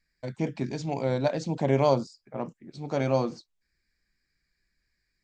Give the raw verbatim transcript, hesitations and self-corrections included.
كيركز اسمه، آه لا اسمه كاريراز، يا رب اسمه كاريراز.